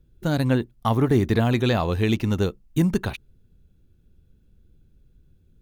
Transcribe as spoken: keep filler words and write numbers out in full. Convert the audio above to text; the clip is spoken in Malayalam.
താരങ്ങൾ അവരുടെ എതിരാളികളെ അവഹേളിക്കുന്നത് എന്ത് കഷ്ട